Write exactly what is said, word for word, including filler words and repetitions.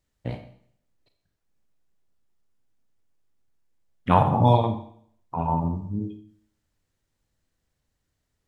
อ๋ออ๋อ